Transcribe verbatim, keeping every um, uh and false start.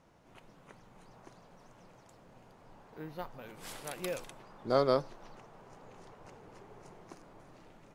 Who's that moving? Is that you? No, no.